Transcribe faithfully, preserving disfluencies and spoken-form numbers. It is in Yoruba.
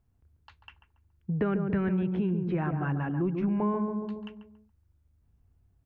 Dandan ni kí n jẹ àmàlà lójúmọ́.